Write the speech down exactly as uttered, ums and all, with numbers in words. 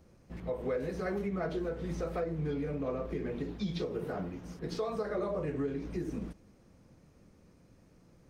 of wellness, I would imagine at least a five million dollars payment to each of the families. It sounds like a lot, but it really isn't.